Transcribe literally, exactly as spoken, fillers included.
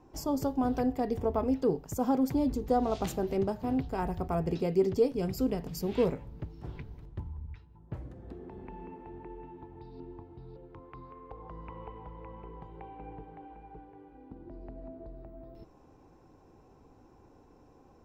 Sosok mantan Kadif Propam itu seharusnya juga melepaskan tembakan ke arah kepala Brigadir J yang sudah tersungkur.